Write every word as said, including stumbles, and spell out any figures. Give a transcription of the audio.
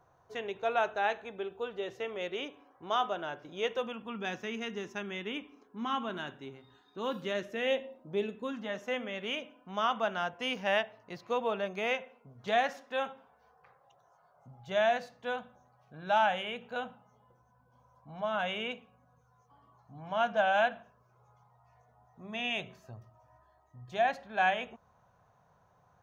से निकल आता है कि बिल्कुल जैसे मेरी माँ बनाती, ये तो बिल्कुल वैसे ही है जैसा मेरी माँ बनाती है। तो जैसे बिल्कुल जैसे मेरी माँ बनाती है इसको बोलेंगे just just like my mother makes, just like